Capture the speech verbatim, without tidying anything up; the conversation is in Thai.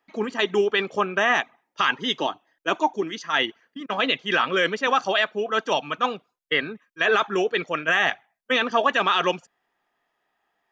คุณวิชัยดูเป็นคนแรกผ่านพี่ก่อนแล้วก็คุณวิชัยพี่น้อยเนี่ยทีหลังเลยไม่ใช่ว่าเขาแอปพูฟแล้วจบมันต้องเห็นและรับรู้เป็นคนแรกไม่งั้นเขาก็จะมาอารมณ์